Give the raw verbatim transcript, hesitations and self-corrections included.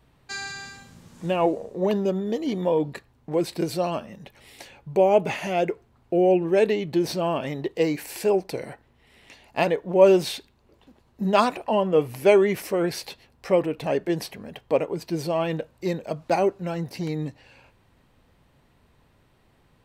Now, when the Mini Moog was designed, Bob had already designed a filter, and it was not on the very first prototype instrument, but it was designed in about nineteen